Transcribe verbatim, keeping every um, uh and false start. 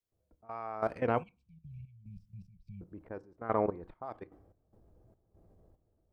Uh, and I because it's not only a topic,